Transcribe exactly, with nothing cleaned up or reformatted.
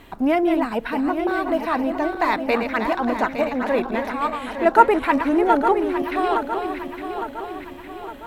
เนี่ยมีหลายพันธุ์มากๆเลยค่ะมีตั้งแต่เป็นพันธุ์ที่เอามาจากประเทศอังกฤษนะคะแล้วก็เป็นพันธุ์พื้นเมืองก็มีค่ะ